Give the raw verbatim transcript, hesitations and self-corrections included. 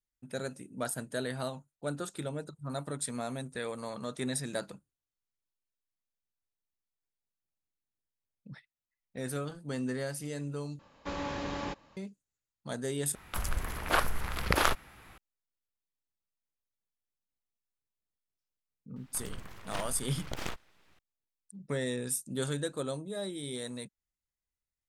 Bastante reti- bastante alejado. ¿Cuántos kilómetros son aproximadamente o no, no tienes el dato? Eso vendría siendo un más de diez. Sí, no, sí. Pues yo soy de Colombia y en